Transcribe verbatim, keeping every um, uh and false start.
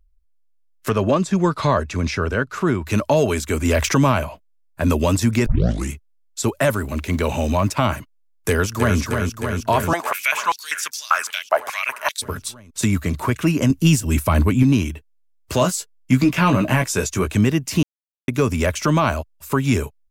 For the ones who work hard to ensure their crew can always go the extra mile, and the ones who get early so everyone can go home on time. There's Grainger, there's Grainger, offering professional-grade supplies backed by product experts, so you can quickly and easily find what you need. Plus, you can count on access to a committed team to go the extra mile for you.